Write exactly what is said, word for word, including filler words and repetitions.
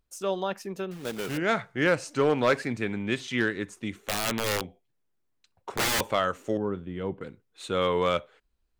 still in Lexington? They moved. Yeah, yeah, still in Lexington. And this year, it's the final qualifier for the Open. So uh,